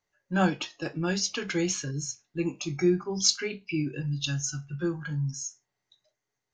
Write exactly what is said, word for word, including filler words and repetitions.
Note that most addresses link to Google Street View images of the buildings.